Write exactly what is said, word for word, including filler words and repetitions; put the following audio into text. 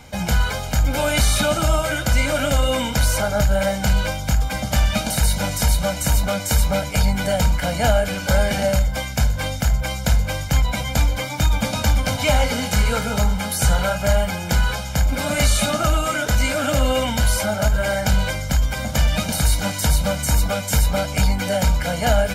Bu iş olur diyorum sana ben. Tutma tutma tutma tutma elinden kayar böyle. Gel diyorum sana ben. Bu iş olur diyorum sana ben. Tutma tutma tutma tutma elinden kayar